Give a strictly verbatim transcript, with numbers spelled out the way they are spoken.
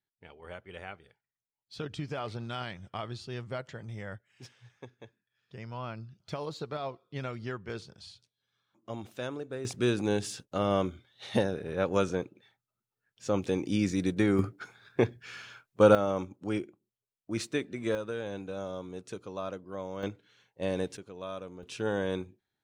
yeah, we're happy to have you. So two thousand nine, obviously a veteran here. Game on. Tell us about, you know, your business. Um, family-based business. Um, that wasn't something easy to do, but um, we we stick together, and um, it took a lot of growing, and it took a lot of maturing